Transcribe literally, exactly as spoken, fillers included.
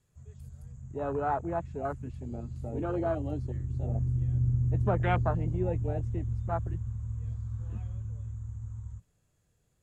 Yeah, we are, we actually are fishing though. So. We know the guy who lives here, so. Yeah. It's my grandpa. He, he like landscaped this property.